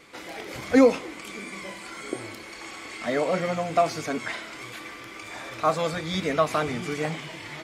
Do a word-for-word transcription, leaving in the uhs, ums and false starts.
哎呦，还有二十分钟到时辰，他说是一点到三点之间。